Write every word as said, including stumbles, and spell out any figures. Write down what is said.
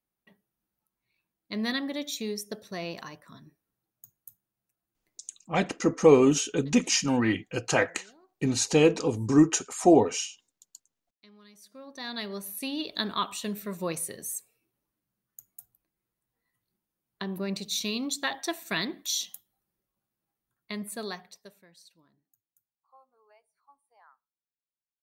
And then I'm going to choose the play icon. I'd propose a dictionary attack instead of brute force. And when I scroll down, I will see an option for voices. I'm going to change that to French and select the first one.